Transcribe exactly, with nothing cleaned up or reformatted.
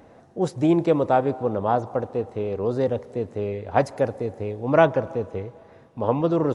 उस दीन के मुताबिक वो नमाज़ पढ़ते थे, रोज़े रखते थे, हज करते थे, उम्रा करते थे। मोहम्मदुर